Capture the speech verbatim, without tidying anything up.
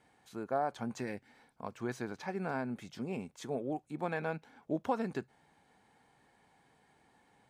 가 전체 조회수에서 차지하는 비중이 지금 오, 이번에는 오 퍼센트